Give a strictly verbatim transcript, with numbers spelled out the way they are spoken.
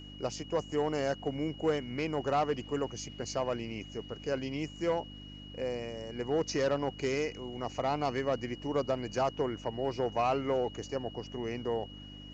la situazione è comunque meno grave di quello che si pensava all'inizio, perché all'inizio eh, le voci erano che una frana aveva addirittura danneggiato il famoso vallo che stiamo costruendo